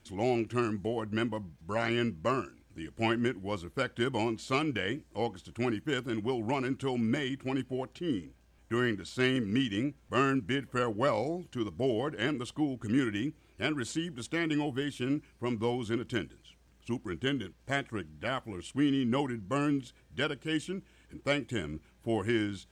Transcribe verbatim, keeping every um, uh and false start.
long-term board member Brian Byrne. The appointment was effective on Sunday, August the twenty-fifth, and will run until May twenty fourteen. During the same meeting, Byrne bid farewell to the board and the school community and received a standing ovation from those in attendance. Superintendent Patrick Daffler Sweeney noted Byrne's dedication and thanked him for his